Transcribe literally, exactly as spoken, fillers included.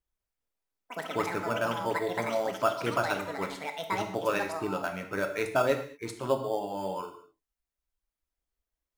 Pues te, pues te cuentan un poco cómo pa qué pasa después. Es un poco del estilo también, pero esta vez es todo por